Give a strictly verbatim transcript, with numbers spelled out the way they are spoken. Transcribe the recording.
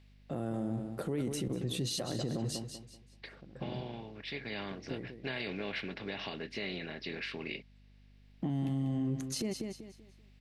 嗯、呃、，creative 的去想一些东西。哦，这个样子，那有没有什么特别好的建议呢？这个书里？嗯，建